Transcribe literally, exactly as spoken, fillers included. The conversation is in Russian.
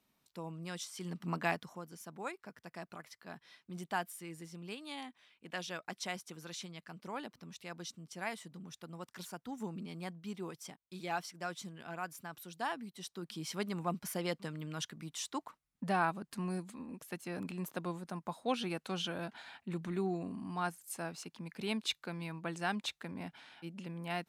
то мне очень сильно помогает уход за собой, как такая практика медитации и заземления, и даже отчасти возвращения контроля, потому что я обычно натираюсь и думаю, что ну вот красоту вы у меня не отберете. И я всегда очень радостно обсуждаю бьюти-штуки, и сегодня мы вам посоветуем немножко бьюти-штук. Да, вот мы, кстати, Ангелина, с тобой в этом похожи. Я тоже люблю мазаться всякими кремчиками, бальзамчиками. И для меня